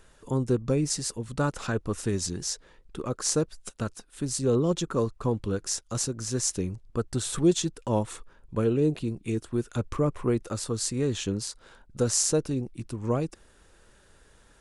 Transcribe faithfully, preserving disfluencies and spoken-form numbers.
on the basis of that hypothesis, to accept that physiological complex as existing, but to switch it off by linking it with appropriate associations, thus setting it right.